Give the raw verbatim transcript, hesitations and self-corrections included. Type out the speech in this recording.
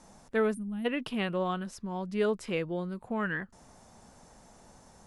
There was a lighted candle on a small deal table in the corner.